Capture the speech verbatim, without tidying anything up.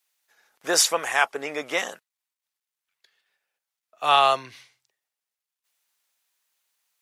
this from happening again? Um,